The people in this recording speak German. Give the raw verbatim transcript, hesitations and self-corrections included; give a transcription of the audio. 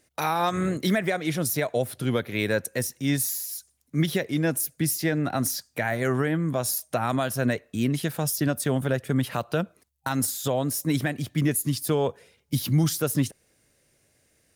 Ähm, ich meine, wir haben eh schon sehr oft drüber geredet. Es ist, mich erinnert es ein bisschen an Skyrim, was damals eine ähnliche Faszination vielleicht für mich hatte. Ansonsten, ich meine, ich bin jetzt nicht so, ich muss das nicht